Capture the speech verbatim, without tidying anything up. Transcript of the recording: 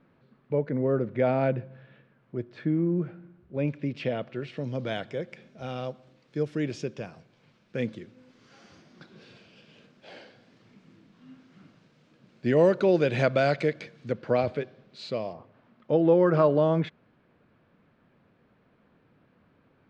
spoken word of God with two lengthy chapters from Habakkuk. Uh, feel free to sit down. Thank you. The oracle that Habakkuk the prophet saw. O Lord, how long